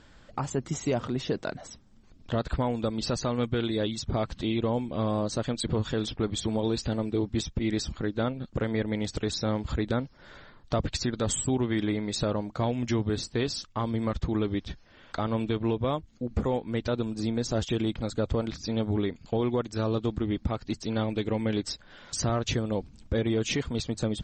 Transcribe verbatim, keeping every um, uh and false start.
ასეთი სიახლის შეტანას. Რა თქმა უნდა, მისასალმებელია ის ფაქტი, რომ სახელმწიფო ხელისუფლების უმაღლესი თანამდებობის პირის მხრიდან, პრემიერ-მინისტრის მხრიდან დაფიქსირდა სურვილი იმისა, რომ გაუმჯობესდეს ამ მიმართულებით კანონმდებლობა, უფრო მეტად მძიმე სასჯელი იქნას გათვალისწინებული ყოველგვარი ძალადობრივი ფაქტის წინააღმდეგ, რომელიც საარჩევნო პერიოდში, ხმის მიცემის